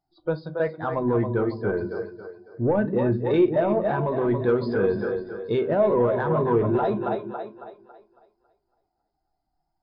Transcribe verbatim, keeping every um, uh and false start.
Specific amyloidosis. What is A L amyloidosis? A L or amyloid light?